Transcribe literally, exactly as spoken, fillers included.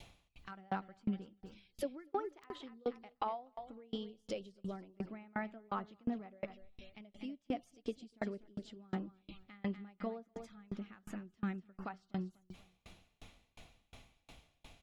out of that opportunity. So we're going to actually look at all three stages of learning, the grammar, the logic, and the rhetoric, and a few tips to get you started with each one. And my goal is the time to have some time for questions.